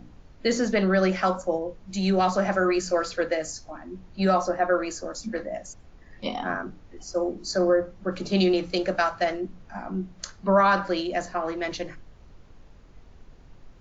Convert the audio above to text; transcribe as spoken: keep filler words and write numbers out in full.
this has been really helpful. Do you also have a resource for this one? Do you also have a resource for this? Yeah. Um, so so we're we're continuing to think about then um, broadly, as Holly mentioned,